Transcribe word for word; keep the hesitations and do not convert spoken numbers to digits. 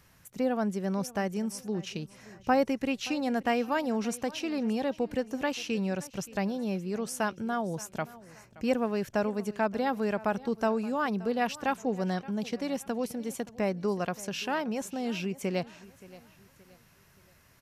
Зарегистрирован девяносто один случай. По этой причине на Тайване ужесточили меры по предотвращению распространения вируса на остров. первого и второго декабря в аэропорту Таоюань были оштрафованы на четыреста восемьдесят пять долларов США местные жители.